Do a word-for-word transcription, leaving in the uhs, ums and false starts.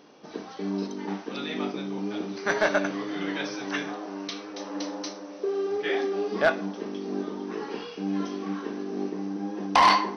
Oder nehmen wir es nicht hoch. Okay? Ja.